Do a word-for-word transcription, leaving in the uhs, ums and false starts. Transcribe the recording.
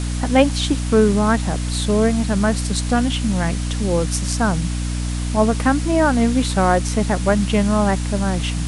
At length she flew right up, soaring at a most astonishing rate towards the sun, while the company on every side set up one general acclamation.